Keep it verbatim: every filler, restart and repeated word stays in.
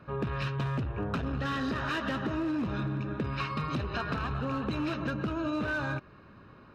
అందాల ఆడబొమ్మ ఎంత బాగుంది ముద్దు గుమ్మ